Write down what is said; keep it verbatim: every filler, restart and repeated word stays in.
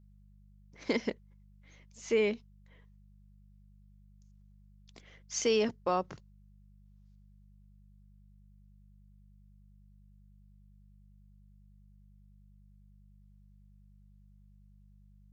Sí, sí, es pop.